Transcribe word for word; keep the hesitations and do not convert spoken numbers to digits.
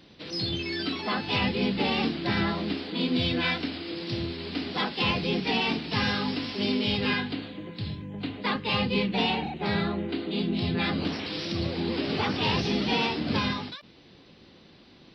Só quer diversão, menina. Só quer diversão, menina. Só quer diversão, menina. Só quer diversão.